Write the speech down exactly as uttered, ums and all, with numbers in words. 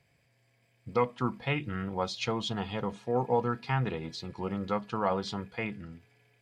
Doctor Peyton was chosen ahead of four other candidates, including Doctor Allison Peyton.